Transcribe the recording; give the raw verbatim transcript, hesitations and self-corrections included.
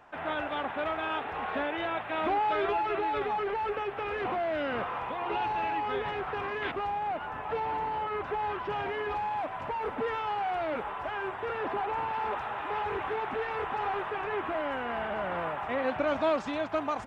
El Barcelona sería campeón. ¡Gol, gol, gol, gol del Tenerife! ¡Gol del Tenerife! ¡Gol conseguido por Pierre! El tres a dos marcó Pierre para el Tenerife. El tres dos y esto en Barcelona.